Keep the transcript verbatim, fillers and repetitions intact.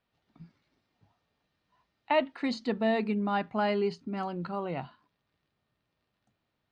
Add Chris de Burgh in my playlist Melancholia.